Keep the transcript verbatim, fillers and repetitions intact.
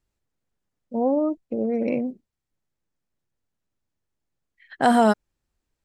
Ok. Ajá.